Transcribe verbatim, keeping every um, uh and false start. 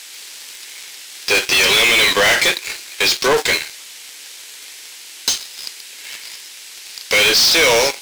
that the aluminum bracket is broken. But it's still